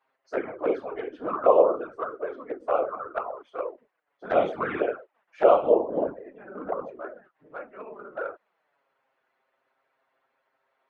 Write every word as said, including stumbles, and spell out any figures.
Second place will get two hundred dollars, and first place will get five hundred dollars. So it's a nice way to shop local, and who knows, you might, you might go over the best.